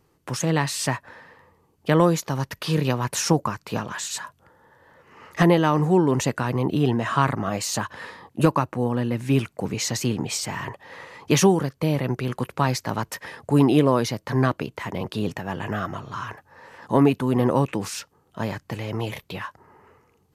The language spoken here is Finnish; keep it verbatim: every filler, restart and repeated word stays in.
lappu selässä ja loistavat kirjavat sukat jalassa. Hänellä on hullun sekainen ilme harmaissa, joka puolelle vilkkuvissa silmissään, ja suuret teerenpilkut paistavat kuin iloiset napit hänen kiiltävällä naamallaan. Omituinen otus, ajattelee Mirtia.